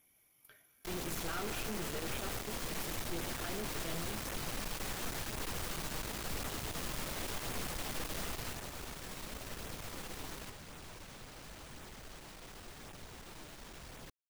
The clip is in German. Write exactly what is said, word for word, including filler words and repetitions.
In islamischen Gesellschaften existiert keine Trennung